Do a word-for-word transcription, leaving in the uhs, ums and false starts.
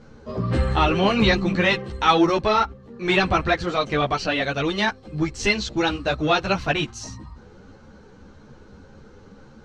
Al món, i en concret a Europa, miren perplexos el que va passar ahir a Catalunya, vuit-cents quaranta-quatre ferits.